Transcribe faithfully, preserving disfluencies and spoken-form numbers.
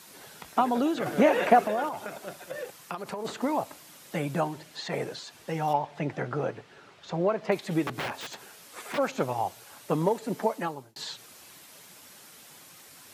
I'm a loser. Yeah, capital L. I'm a total screw-up. They don't say this. They all think they're good. So what it takes to be the best. First of all, the most important elements